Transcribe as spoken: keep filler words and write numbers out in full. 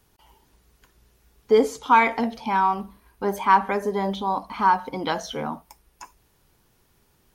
This part of town was half residential, half industrial.